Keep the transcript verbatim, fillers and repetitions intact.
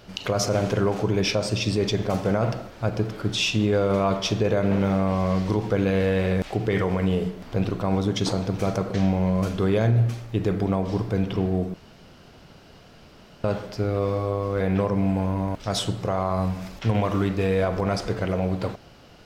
Clasarea între locurile șase și zece în campionat, atât cât și accederea în grupele Cupei României. Pentru că am văzut ce s-a întâmplat acum doi ani, e de bun augur pentru dat enorm asupra numărului de abonați pe care l-am avut acum.